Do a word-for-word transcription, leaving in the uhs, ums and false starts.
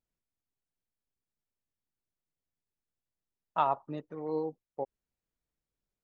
आपने तो